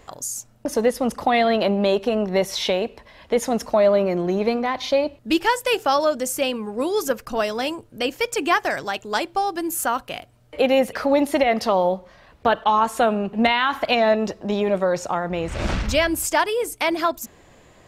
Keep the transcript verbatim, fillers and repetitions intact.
So this one's coiling and making this shape. This one's coiling and leaving that shape. Because they follow the same rules of coiling, they fit together like light bulb and socket. It is coincidental, but awesome. Math and the universe are amazing. Jan studies and helps